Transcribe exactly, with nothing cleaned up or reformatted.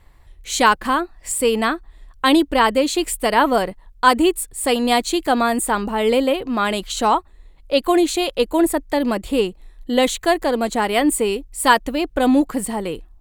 शाखा, सेना आणि प्रादेशिक स्तरावर आधीच सैन्याची कमान सांभाळलेले माणेकशॉ, एकोणीसशे एकोणसत्तर मध्ये लष्कर कर्मचाऱ्यांचे सातवे प्रमुख झाले.